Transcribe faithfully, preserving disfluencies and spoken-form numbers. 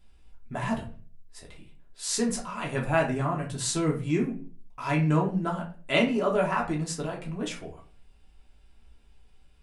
"Madam," said he, "since I have had the honor to serve you, I know not any other happiness that I can wish for."